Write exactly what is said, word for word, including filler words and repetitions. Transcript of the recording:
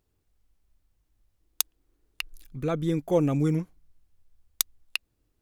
Blabieng kon namuinu.